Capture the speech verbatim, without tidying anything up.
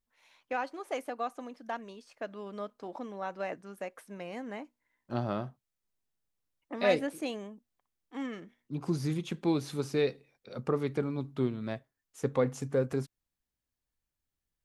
Eu acho, não sei se eu gosto muito da mística do Noturno lá do, dos X-Men, né? Aham. Mas É, assim, hum, inclusive, tipo, se você, aproveitando no turno, né? Você pode se teletransportar